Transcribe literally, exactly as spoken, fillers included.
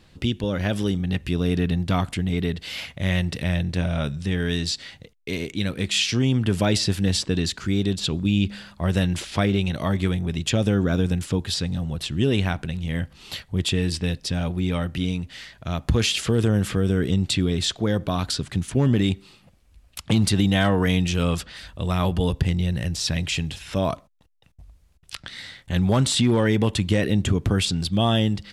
People are heavily manipulated, indoctrinated, and and uh, there is, you know, extreme divisiveness that is created. So we are then fighting and arguing with each other rather than focusing on what's really happening here, which is that uh, we are being uh, pushed further and further into a square box of conformity, into the narrow range of allowable opinion and sanctioned thought. And once you are able to get into a person's mind